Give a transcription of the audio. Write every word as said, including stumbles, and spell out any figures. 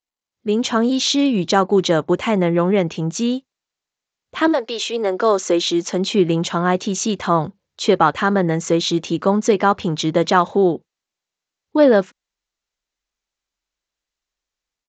临床医师与照顾者不太能容忍停机，他们必须能够随时存取临床 I T 系统，确保他们能随时提供最高品质的照护。为了